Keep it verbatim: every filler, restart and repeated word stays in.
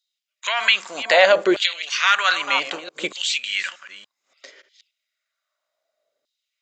Comem com terra porque é um raro alimento que conseguiram.